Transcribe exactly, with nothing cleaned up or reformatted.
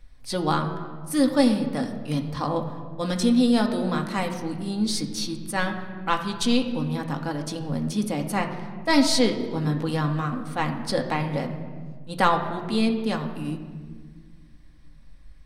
之王，智慧的源头。我们今天要读马太福音十七章 R P G， 我们要祷告的经文记载在：但是我们不要冒犯这般人。你到湖边钓鱼。